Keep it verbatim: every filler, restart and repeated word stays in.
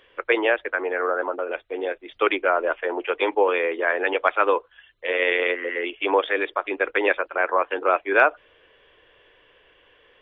peñas, que también era una demanda de las peñas histórica de hace mucho tiempo. Eh, ya el año pasado eh, hicimos el espacio Interpeñas a traerlo al centro de la ciudad.